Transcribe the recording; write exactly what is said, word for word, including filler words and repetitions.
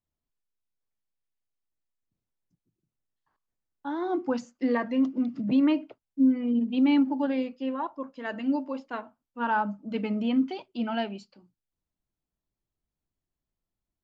Ah, pues la ten- dime, mm, dime un poco de qué va, porque la tengo puesta para dependiente y no la he visto.